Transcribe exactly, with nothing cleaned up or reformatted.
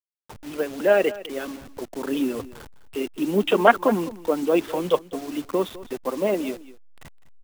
irregulares que han ocurrido, eh, y mucho más con, cuando hay fondos públicos de por medio.